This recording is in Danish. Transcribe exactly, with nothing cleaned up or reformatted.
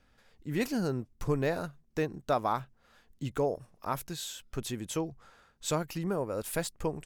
i virkeligheden på nær den, der var i går aftes på T V to, så har klima jo været et fast punkt